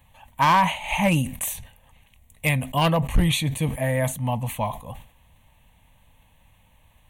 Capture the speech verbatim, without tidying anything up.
I hate an unappreciative ass motherfucker.